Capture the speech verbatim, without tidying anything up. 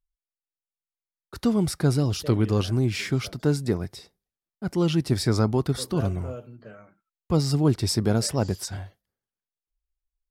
Кто вам сказал, что вы должны еще что-то сделать? Отложите все заботы в сторону. Позвольте себе расслабиться.